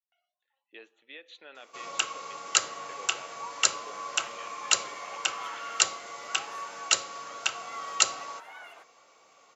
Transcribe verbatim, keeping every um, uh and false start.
Jest wieczne napięcie